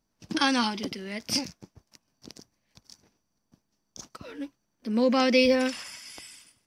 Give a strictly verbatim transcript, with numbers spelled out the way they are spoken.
I know how to do it. The mobile data.